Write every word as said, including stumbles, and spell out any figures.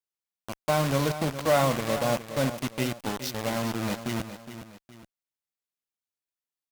I found a little crowd of about twenty people surrounding a human.